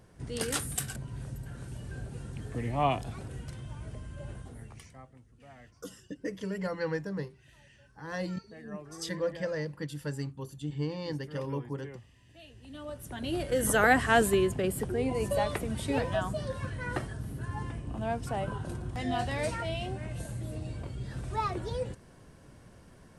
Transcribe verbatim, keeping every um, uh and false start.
These. Pretty hot. Que legal, minha mãe também. Aí chegou aquela época de fazer imposto de renda, aquela loucura. Hey, you know what's funny is Zara has these basically the exact same shoe right now on their website. Another thing.